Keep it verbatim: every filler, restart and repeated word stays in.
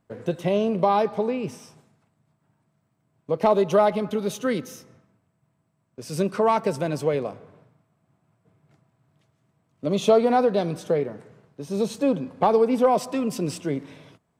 detained by police. Look how they drag him through the streets. This is in Caracas, Venezuela. Let me show you another demonstrator. This is a student. By the way, these are all students in the street.